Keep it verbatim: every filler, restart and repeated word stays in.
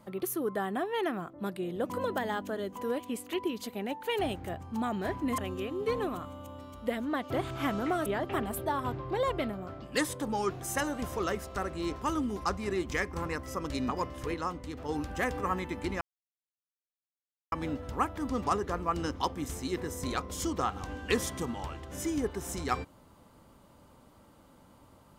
මගේට සූදානම් වෙනවා. මගේ ලොකුම බලාපොරොත්තුව හිස්ටරි ටීචර් කෙනෙක් වෙන එක. මම නිරංගෙන් දෙනවා. දැන් මට හැම මාසයක් පනස් දාහක්ම ලැබෙනවා. Nest Mold Salary for Life තරගයේ පළමු අධීරයේ ජයග්‍රහණයත් සමගින් නවත් ශ්‍රී ලාංකීය පවුල් ජයග්‍රහණයට ගෙන යමින් රටම බලගන්වන්න අපි සියයට සියයක් සූදානම්. Nest Mold සියයට සියයක්